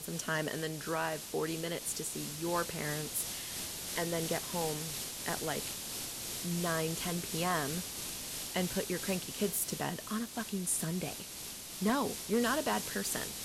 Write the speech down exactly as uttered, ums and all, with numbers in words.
some time and then drive forty minutes to see your parents and then get home at like nine, ten p.m. and put your cranky kids to bed on a fucking Sunday. No, you're not a bad person.